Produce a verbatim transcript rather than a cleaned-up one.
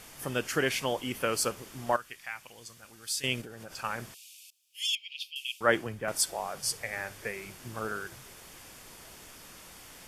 from the traditional ethos of market capitalism that we were seeing during that time. We just funded right-wing death squads, and they murdered